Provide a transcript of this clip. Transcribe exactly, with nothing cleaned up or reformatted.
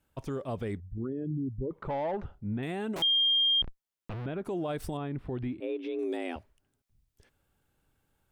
Author of a brand new book called Man on a Medical Lifeline for the Aging Male.